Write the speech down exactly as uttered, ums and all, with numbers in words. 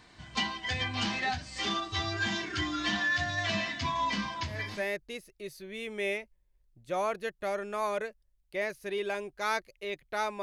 सैंतीस ईस्वीमे George Turnour केँ श्रीलङ्काक एकटा